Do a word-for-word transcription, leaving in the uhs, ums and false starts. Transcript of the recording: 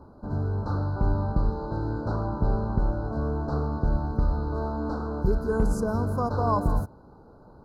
Pick yourself up off